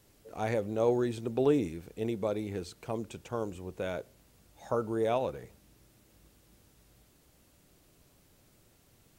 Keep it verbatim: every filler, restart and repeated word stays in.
I have no reason to believe anybody has come to terms with that hard reality.